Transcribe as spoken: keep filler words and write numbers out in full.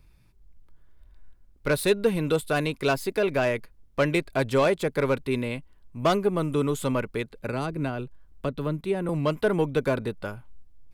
ਪ੍ਰਸਿੱਧ ਹਿੰਦੁਸਤਾਨੀ ਕਲਾਸੀਕਲ ਗਾਇਕ ਪੰਡਿਤ ਅਜੌਯ ਚੱਕਰਵਰਤੀ ਨੇ ਬੰਗਬੰਧੂ ਨੂੰ ਸਮਰਪਿਤ ਰਾਗ ਨਾਲ ਪਤਵੰਤਿਆਂ ਨੂੰ ਮੰਤਰ ਮੁਗਧ ਕਰ ਦਿੱਤਾ।